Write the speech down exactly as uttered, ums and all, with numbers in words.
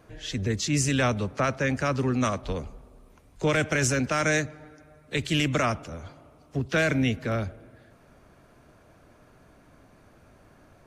și deciziile adoptate în cadrul NATO, cu o reprezentare echilibrată, puternică